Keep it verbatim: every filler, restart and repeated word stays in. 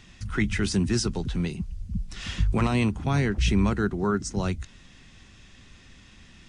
creatures invisible to me. When I inquired, she muttered words like,